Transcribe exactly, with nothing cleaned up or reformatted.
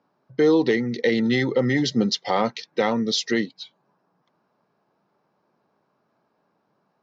Building a new amusement park down the street.